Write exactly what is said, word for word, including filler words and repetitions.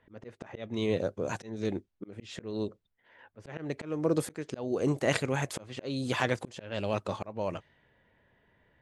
ما تفتح يا ابني هتنزل مفيش ردود. بس احنا بنتكلم برضه فكره لو انت اخر واحد فمفيش اي حاجه تكون شغاله ولا كهرباء ولا